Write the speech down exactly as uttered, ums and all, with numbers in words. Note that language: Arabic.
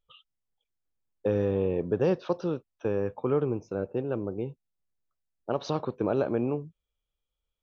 آه، بداية فترة آه، كولر من سنتين لما جه. أنا بصراحة كنت مقلق منه.